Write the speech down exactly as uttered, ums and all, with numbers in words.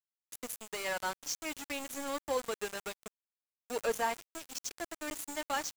sitesinde yer alan iş tecrübenizin olup olmadığına bakın. Bu özellikle işçi kategorisinde baş